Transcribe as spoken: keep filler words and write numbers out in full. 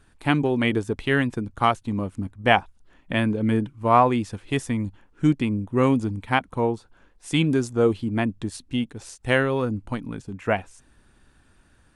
Kemble made his appearance in the costume of Macbeth, and amid volleys of hissing, hooting, groans, and catcalls, seemed as though he meant to speak a sterile and pointless address.